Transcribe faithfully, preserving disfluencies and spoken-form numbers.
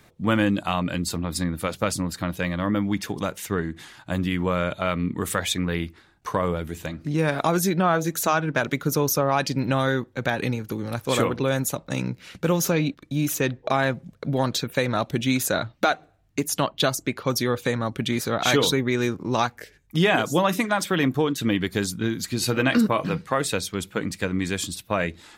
women um, and sometimes in the first person, all this kind of thing. And I remember we talked that through and you were um, refreshingly pro everything. Yeah, I was no, I was excited about it because also I didn't know about any of the women. I thought sure. I would learn something. But also you said I want a female producer, but it's not just because you're a female producer. I sure. actually really like Yeah, well, I think that's really important to me because the, so the next part of the process was putting together musicians to play